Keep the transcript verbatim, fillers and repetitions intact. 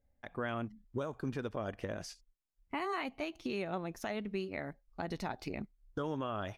background. Welcome to the podcast. Hi, thank you. I'm excited to be here. Glad to talk to you. So am I.